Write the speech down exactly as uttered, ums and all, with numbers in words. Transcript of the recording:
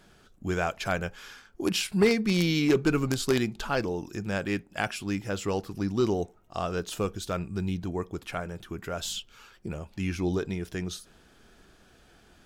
without China, which may be a bit of a misleading title in that it actually has relatively little uh, that's focused on the need to work with China to address, you know, the usual litany of things.